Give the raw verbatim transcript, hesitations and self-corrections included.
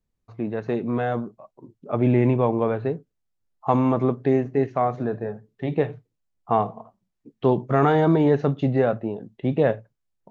जैसे मैं अब अभी ले नहीं पाऊंगा वैसे। हम मतलब तेज तेज सांस लेते हैं, ठीक है। हाँ, तो प्राणायाम में ये सब चीजें आती हैं, ठीक है।